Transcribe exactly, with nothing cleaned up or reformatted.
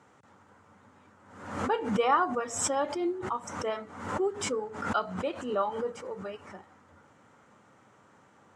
But there were certain of them who took a bit longer to awaken.